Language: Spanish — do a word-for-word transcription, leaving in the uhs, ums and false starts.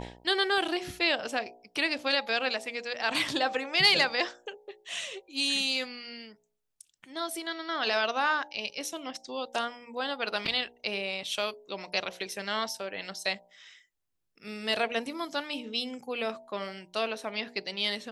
No, no, no, re feo. O sea, creo que fue la peor relación que tuve. La primera y la peor. Y... No, sí, no, no, no. La verdad, eh, eso no estuvo tan bueno, pero también eh, yo como que reflexionaba sobre, no sé... Me replanteé un montón mis vínculos con todos los amigos que tenía en ese